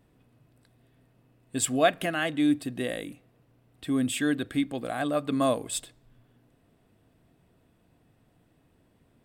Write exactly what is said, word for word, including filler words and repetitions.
is what can I do today to ensure the people that I love the most